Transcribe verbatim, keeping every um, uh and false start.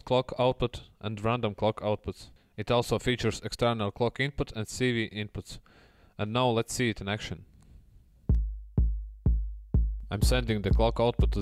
clock output and random clock outputs. It also features external clock input and C V inputs. And now let's see it in action. I'm sending the clock output to